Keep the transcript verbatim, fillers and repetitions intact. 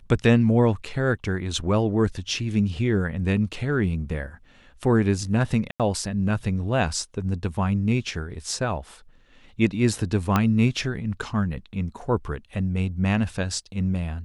But then moral character is well worth achieving here and then carrying there, for it is nothing else and nothing less than the divine nature itself. It is the divine nature incarnate, incorporate, and made manifest in man.